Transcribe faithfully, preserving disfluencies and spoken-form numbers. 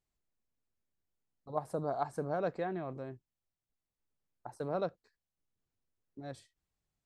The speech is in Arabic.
طب احسبها احسبها لك يعني ولا ايه؟ احسبها لك. ماشي.